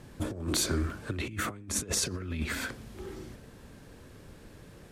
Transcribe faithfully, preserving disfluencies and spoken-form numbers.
haunts him, and he finds this a relief.